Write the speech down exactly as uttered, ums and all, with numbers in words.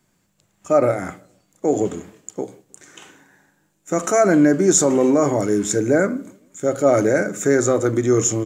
Kara'a, okudu. Oku. Fekâle Nebi sallallahu aleyhi ve sellem, fekâle, fe zaten biliyorsunuz